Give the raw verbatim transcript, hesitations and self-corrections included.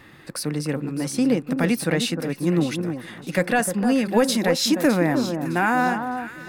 сексуализированном насилии, на полицию рассчитывать не нужно. И как раз мы очень рассчитываем на